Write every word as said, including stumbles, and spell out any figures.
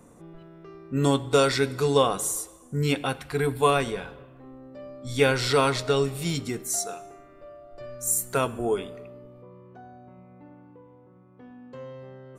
Но даже глаз не открывая, я жаждал видеться с тобой.